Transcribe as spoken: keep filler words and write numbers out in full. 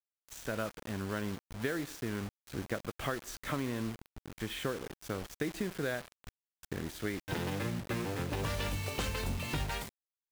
set up and running very soon. So we've got the parts coming in just shortly. So stay tuned for that. It's going to be sweet.